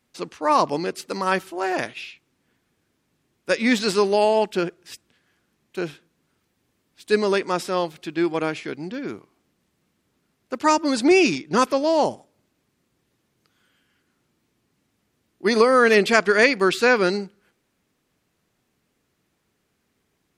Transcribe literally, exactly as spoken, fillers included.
the problem. It's the my flesh that uses the law to, to stimulate myself to do what I shouldn't do. The problem is me, not the law. We learn in chapter eight, verse seven,